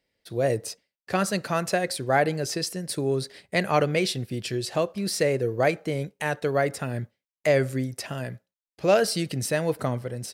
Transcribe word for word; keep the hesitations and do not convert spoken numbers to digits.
Sweats. Constant Contact's writing assistant tools and automation features help you say the right thing at the right time every time. Plus, you can send with confidence.